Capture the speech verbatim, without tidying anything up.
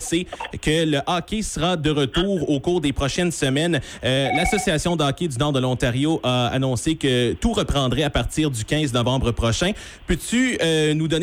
c'est que le hockey sera de retour au cours des prochaines semaines. Euh, L'Association de hockey du Nord de l'Ontario a annoncé que tout reprendrait à partir du quinze novembre prochain. Peux-tu euh, nous donner